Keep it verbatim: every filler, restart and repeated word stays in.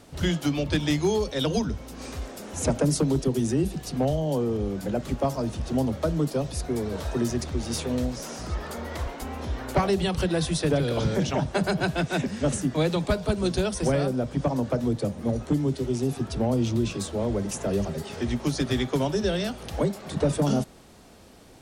Plus de montée de Lego, elles roulent. Certaines sont motorisées, effectivement, euh, mais la plupart, effectivement, n'ont pas de moteur, puisque pour les expositions... Parlez bien près de la sucette, euh, Jean. Merci. Ouais, donc pas de, pas de moteur, c'est ouais, ça ? Ouais, la plupart n'ont pas de moteur. Mais on peut motoriser, effectivement, et jouer chez soi ou à l'extérieur avec. Et du coup, c'est télécommandé derrière ? Oui, tout à fait, on a...